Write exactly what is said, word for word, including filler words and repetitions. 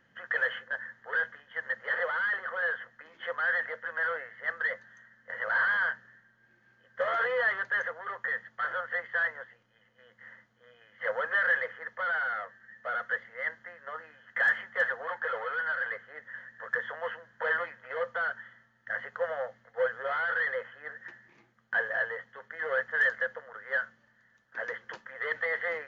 Sí, que la chica, puras pinches metidas se va, el hijo de su pinche madre, el día primero de diciembre, ya se va. Y todavía yo te aseguro que pasan seis años y, y, y, y se vuelve a reelegir para, para presidente y, no, y casi te aseguro que lo vuelven a reelegir porque somos un pueblo idiota, así como volvió a reelegir al, al estúpido este del Teto Murguía, al estupidete ese